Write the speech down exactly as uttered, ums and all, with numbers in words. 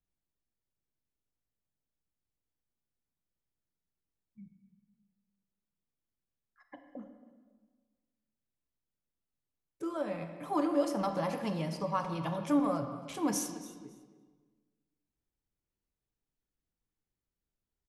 对，然后我就没有想到，本来是很严肃的话题，然后这么这么稀奇。